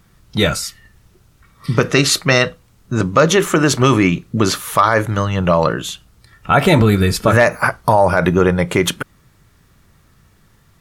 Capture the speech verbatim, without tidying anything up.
Yes. But they spent, the budget for this movie was five million dollars. I can't believe they spent that all had to go to Nick Cage.